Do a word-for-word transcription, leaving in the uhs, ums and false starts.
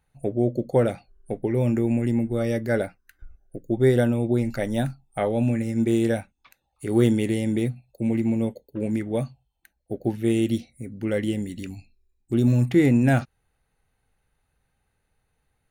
obw'okukola, okulonda omulimu gw'ayagala, okubeera n'obwenkanya awamu n'embeera ewa emirembe ku mulimu n'okukuumibwa okuva eri ebbula ly'emirimu. Buli muntu yenna